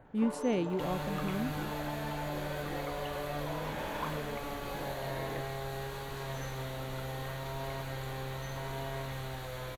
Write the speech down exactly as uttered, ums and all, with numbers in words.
You say you often hunt?